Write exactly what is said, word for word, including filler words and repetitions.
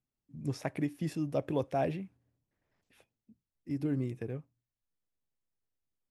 no sacrifício da pilotagem e dormir, entendeu?